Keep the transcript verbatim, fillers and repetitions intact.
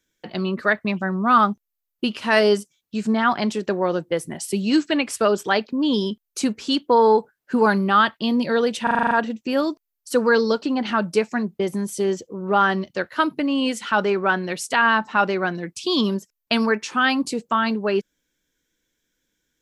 I mean, correct me if I'm wrong, because you've now entered the world of business. So you've been exposed, like me, to people who are not in the early childhood field. So we're looking at how different businesses run their companies, how they run their staff, how they run their teams. And we're trying to find ways